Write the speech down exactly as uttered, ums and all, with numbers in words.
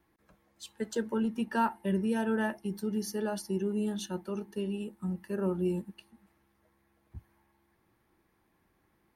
Espetxe-politika Erdi Arora itzuli zela zirudien satortegi anker horiekin.